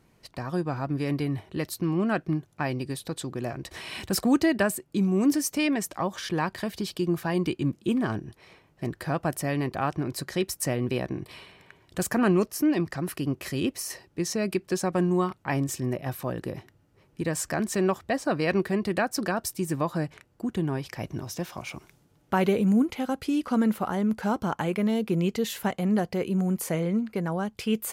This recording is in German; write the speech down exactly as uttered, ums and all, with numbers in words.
Darüber haben wir in den letzten Monaten einiges dazugelernt. Das Gute, das Immunsystem ist auch schlagkräftig gegen Feinde im Innern, wenn Körperzellen entarten und zu Krebszellen werden. Das kann man nutzen im Kampf gegen Krebs. Bisher gibt es aber nur einzelne Erfolge. Wie das Ganze noch besser werden könnte, dazu gab es diese Woche gute Neuigkeiten aus der Forschung. Bei der Immuntherapie kommen vor allem körpereigene, genetisch veränderte Immunzellen, genauer T-Zellen,